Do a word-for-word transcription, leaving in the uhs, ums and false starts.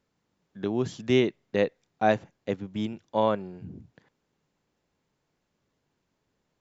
the worst date that I've ever been on